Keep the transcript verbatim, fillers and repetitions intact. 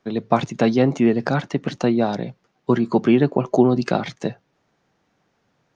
Le parti taglienti delle carte per tagliare o ricoprire qualcuno di carte.